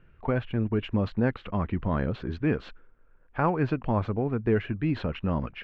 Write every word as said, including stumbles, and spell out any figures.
The question which must next occupy us is this: how is it possible that there should be such knowledge?